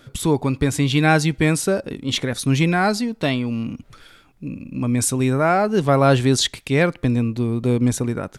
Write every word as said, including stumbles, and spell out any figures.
A pessoa, quando pensa em ginásio, pensa, inscreve-se num ginásio, tem um, uma mensalidade, vai lá às vezes que quer, dependendo do, da mensalidade